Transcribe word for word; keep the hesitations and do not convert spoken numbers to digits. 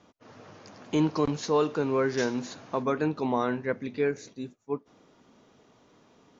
In console conversions, a button command replicates the foot